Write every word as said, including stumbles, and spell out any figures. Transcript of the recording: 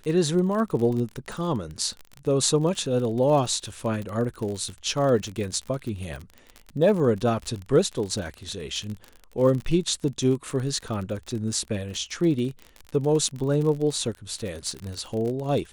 It is remarkable that the Commons, though so much at a loss to find articles of charge against Buckingham, never adopted Bristol's accusation or impeached the Duke for his conduct in the Spanish treaty, the most blamable circumstance in his whole life.